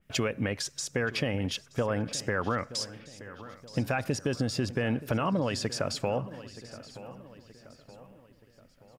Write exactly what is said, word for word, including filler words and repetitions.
Intuit makes spare change filling spare rooms. In fact, this business has been phenomenally successful.